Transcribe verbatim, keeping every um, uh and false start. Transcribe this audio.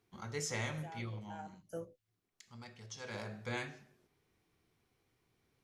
Ad esempio, Esatto, esatto. a me piacerebbe.